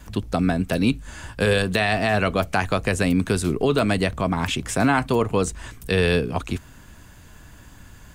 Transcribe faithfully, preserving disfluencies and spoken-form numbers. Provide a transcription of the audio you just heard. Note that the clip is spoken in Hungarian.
tudtam menteni, de elragadták a kezeim közül. Oda megyek a másik szenátorhoz, aki